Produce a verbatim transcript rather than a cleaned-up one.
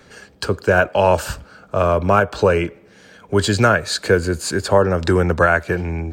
took that off uh, my plate, which is nice because it's it's hard enough doing the bracket and